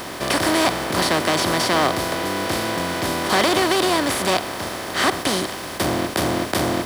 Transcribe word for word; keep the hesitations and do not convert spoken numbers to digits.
曲目ご紹介しましょう。ファレル・ウィリアムスでハッピー。